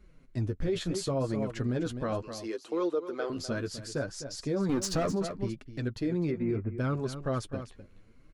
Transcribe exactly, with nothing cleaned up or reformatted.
In the patient solving of tremendous problems, he had toiled up the mountainside of success, scaling its topmost peak and obtaining a view of the boundless prospect.